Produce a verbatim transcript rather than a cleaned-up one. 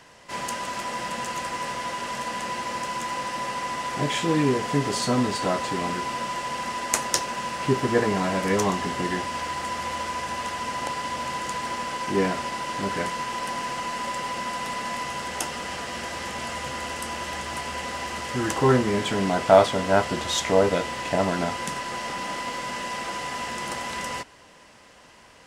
Actually, I think the sun is dot two hundred. I keep forgetting how I have Alon configured. Yeah, okay. You're recording me entering my password, and I have to destroy that camera now.